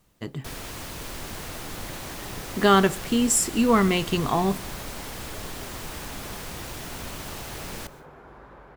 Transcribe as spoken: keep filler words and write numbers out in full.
God of peace, you are making all